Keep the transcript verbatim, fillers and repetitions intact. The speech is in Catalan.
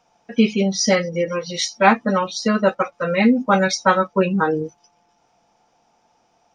Un petit incendi registrat en el seu departament quan estava cuinant.